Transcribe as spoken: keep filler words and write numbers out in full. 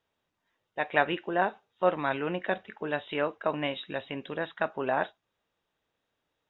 La clavícula forma l'única articulació que uneix la cintura escapular